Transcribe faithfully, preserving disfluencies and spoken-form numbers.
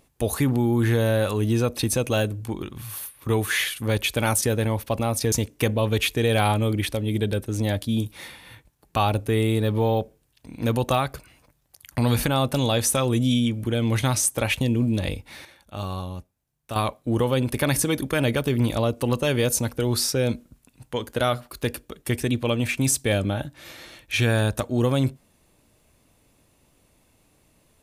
pochybuju, že lidi za třicet let budou ve čtrnácti letech nebo v patnácti letech kebab ve čtyři ráno, když tam někde jdete z nějaký party nebo, nebo tak. Ono ve finále ten lifestyle lidí bude možná strašně nudnej. Uh, ta úroveň, teďka nechci být úplně negativní, ale tohle je věc, na kterou se, která, ke který podle mě všichni spějeme, že ta úroveň